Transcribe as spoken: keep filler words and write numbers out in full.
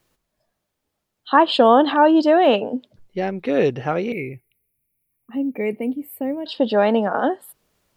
Hi, Sean. How are you doing? Yeah, I'm good. How are you? I'm good. Thank you so much for joining us.